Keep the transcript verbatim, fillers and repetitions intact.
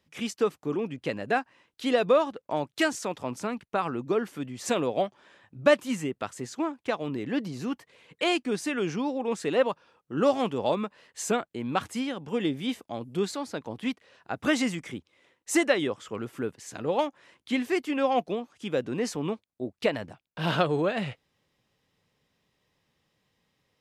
Christophe Colomb du Canada, qu'il aborde en quinze cent trente-cinq par le golfe du Saint-Laurent, baptisé par ses soins car on est le dix août et que c'est le jour où l'on célèbre Laurent de Rome, saint et martyr brûlé vif en deux cent cinquante-huit après Jésus-Christ. C'est d'ailleurs sur le fleuve Saint-Laurent qu'il fait une rencontre qui va donner son nom au Canada. Ah ouais ?